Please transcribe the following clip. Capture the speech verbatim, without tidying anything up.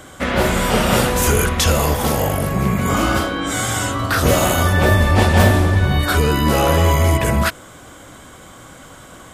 Fütterung, kranke Leiden.